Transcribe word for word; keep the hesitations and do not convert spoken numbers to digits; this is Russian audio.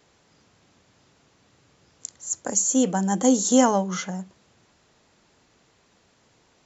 спасибо надоело уже